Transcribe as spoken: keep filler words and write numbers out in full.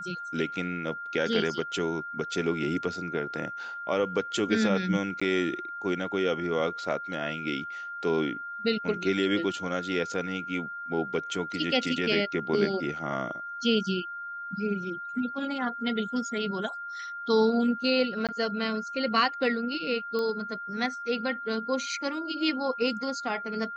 जी लेकिन अब क्या जी करें, जी। बच्चों बच्चे लोग यही पसंद करते हैं। और अब बच्चों के हम्म साथ में हम्म। उनके कोई ना कोई अभिभावक साथ में आएंगे ही, तो बिल्कुल उनके लिए बिल्कुल भी कुछ बिल्कुल। होना चाहिए। ऐसा नहीं कि वो बच्चों की जो ठीक है ठीक चीजें है। देख के तो बोलें कि हाँ। जी जी जी जी, बिल्कुल नहीं, आपने बिल्कुल सही बोला। तो उनके मतलब मैं उसके लिए बात कर लूंगी, एक दो मतलब मैं एक बार कोशिश करूंगी कि वो एक दो स्टार्टर मतलब